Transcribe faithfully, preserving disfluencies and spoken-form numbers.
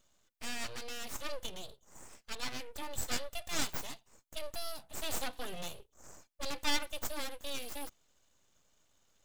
আহ, মানে শান্তি নেই। আবার একজন শান্তিতে আছে কিন্তু সে সফল নেই, মানে তার কিছু আর কি